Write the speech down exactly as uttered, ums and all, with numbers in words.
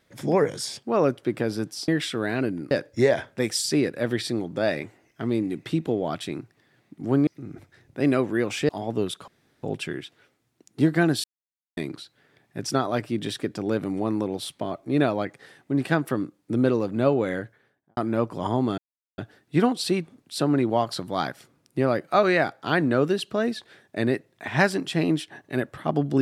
Flores. Well, it's because it's you're surrounded in it. Yeah. They see it every single day. I mean, people watching, when you, they know real shit, all those cultures, you're going to see things. It's not like you just get to live in one little spot. You know, like when you come from the middle of nowhere out in Oklahoma, you don't see so many walks of life. You're like, oh yeah, I know this place and it hasn't changed and it probably